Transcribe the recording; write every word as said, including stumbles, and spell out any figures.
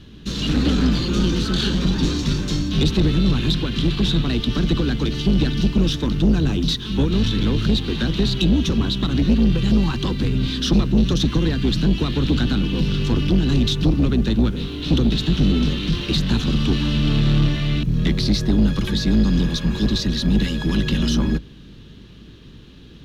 Este verano harás cualquier cosa para equiparte con la colección de artículos Fortuna Lights. Bonos, relojes, petates y mucho más para vivir un verano a tope. Suma puntos y corre a tu estanco a por tu catálogo. Fortuna Lights Tour noventa y nueve. Donde está tu mundo, está Fortuna. Existe una profesión donde a las mujeres se les mira igual que a los hombres.